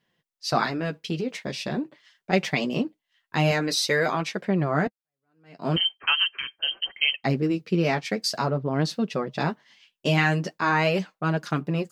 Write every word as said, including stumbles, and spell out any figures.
So I'm a pediatrician by training. I am a serial entrepreneur. I run my own Ivy League Pediatrics out of Lawrenceville, Georgia. And I run a company